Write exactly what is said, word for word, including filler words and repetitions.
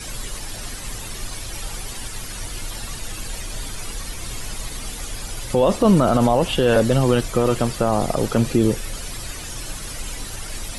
هو اصلا انا ما اعرفش بينها وبين القاهره كام ساعه او كام كيلو.